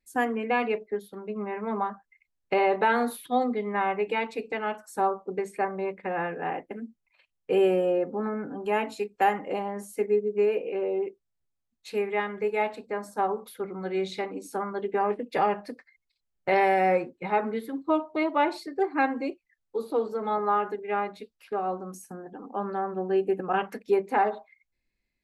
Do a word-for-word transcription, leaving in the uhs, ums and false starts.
sen neler yapıyorsun bilmiyorum ama e, ben son günlerde gerçekten artık sağlıklı beslenmeye karar verdim. E, bunun gerçekten e, sebebi de e, çevremde gerçekten sağlık sorunları yaşayan insanları gördükçe artık e, hem gözüm korkmaya başladı hem de bu son zamanlarda birazcık kilo aldım sanırım. Ondan dolayı dedim artık yeter.